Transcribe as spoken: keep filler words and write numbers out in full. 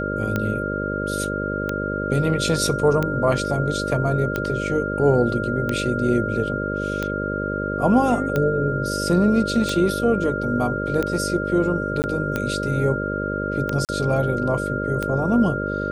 Yani benim için sporun başlangıç temel yapı taşı o oldu gibi bir şey diyebilirim. Ama e, senin için şeyi soracaktım ben. Pilates yapıyorum dedin işte yok fitnessçılar laf yapıyor falan ama